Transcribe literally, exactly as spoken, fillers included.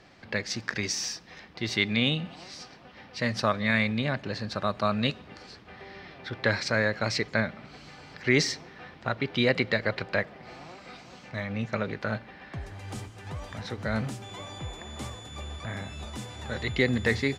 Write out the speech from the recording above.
deteksi grease. Di sini sensornya ini adalah sensor otonik, sudah saya kasih grease tapi dia tidak kedetek. Nah ini kalau kita masukkan, nah berarti dia mendeteksi